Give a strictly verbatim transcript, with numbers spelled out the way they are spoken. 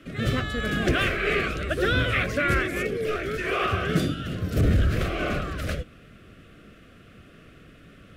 We captured a point. Attack!